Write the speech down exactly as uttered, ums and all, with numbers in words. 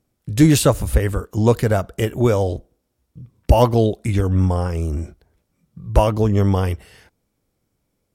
do yourself a favor. Look it up. It will boggle your mind. Boggle your mind.